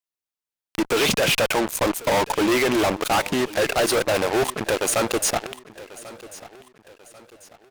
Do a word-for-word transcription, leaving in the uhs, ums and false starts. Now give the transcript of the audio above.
Die Berichterstattung von Frau Kollegin Lambraki fällt also in eine hochinteressante Zeit.